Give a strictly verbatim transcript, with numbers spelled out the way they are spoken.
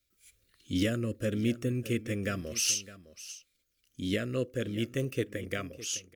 Ya no permiten que tengamos. Ya no permiten que tengamos.